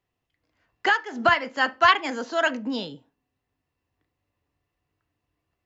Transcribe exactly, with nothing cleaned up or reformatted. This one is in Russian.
как избавиться от парня за сорок дней